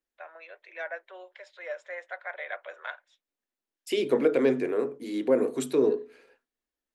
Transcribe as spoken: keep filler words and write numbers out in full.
Está muy útil. Ahora tú que estudiaste esta carrera, pues más. Sí, completamente, ¿no? Y bueno, justo